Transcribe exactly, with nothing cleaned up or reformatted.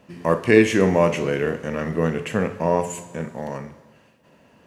arpeggio modulator, and I'm going to turn it off and on.